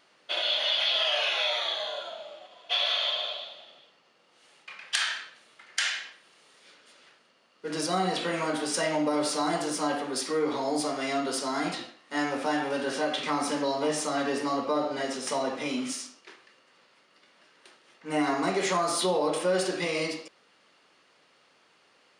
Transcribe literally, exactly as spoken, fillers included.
The design is pretty much the same on both sides, aside from the screw holes on the underside, and the fact that the Decepticon symbol on this side is not a button, it's a solid piece. Now, Megatron's sword first appeared